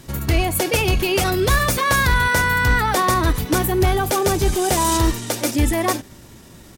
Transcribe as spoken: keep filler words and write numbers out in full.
Percebi que amava, mas a melhor forma de curar é dizer a